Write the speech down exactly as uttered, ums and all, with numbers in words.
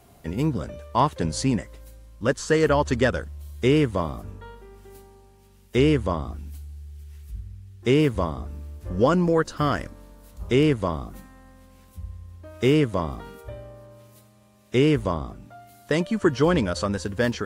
In England, often scenic. Let's say it all together. Avon. Avon. Avon. One more time. Avon. Avon. Avon. Thank you for joining us on this adventure